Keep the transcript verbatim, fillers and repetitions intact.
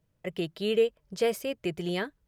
के कीड़े जैसे तितलियाँ